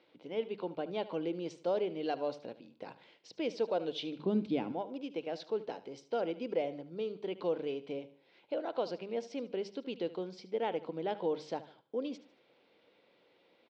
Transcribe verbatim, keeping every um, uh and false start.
di tenervi compagnia con le mie storie nella vostra vita. Spesso quando ci incontriamo mi dite che ascoltate storie di brand mentre correte. È una cosa che mi ha sempre stupito, e considerare come la corsa un'is-